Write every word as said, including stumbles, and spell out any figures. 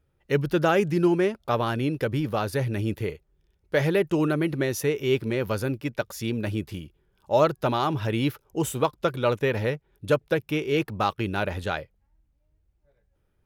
ابتدائی دنوں میں، قوانین کبھی واضح نہیں تھے، پہلے ٹورنامنٹ میں سے ایک میں وزن کی تقسیم نہیں تھی اور تمام حریف اس وقت تک لڑتے رہے جب تک کہ ایک باقی نہ رہ جائے۔